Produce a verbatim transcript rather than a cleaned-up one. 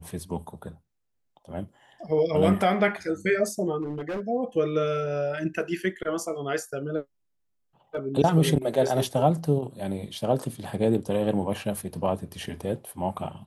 فيسبوك وكده. تمام. هو هو ولا انت انت؟ عندك خلفيه اصلا عن المجال دوت، ولا انت دي فكره مثلا عايز تعملها لا بالنسبه مش المجال، انا للبيزنس؟ اشتغلت يعني اشتغلت في الحاجات دي بطريقه غير مباشره في طباعه التيشيرتات في موقع